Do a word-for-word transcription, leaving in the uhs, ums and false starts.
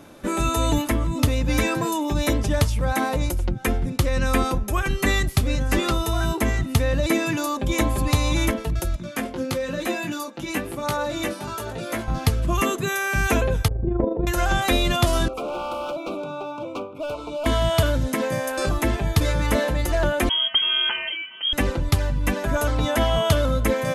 Baby, you're moving just right. Can I one dance with you? Girl, are you looking sweet? Girl, are you looking fine? Oh, girl, you're moving right on. Come on, girl. Baby, let me love you. Come on, girl.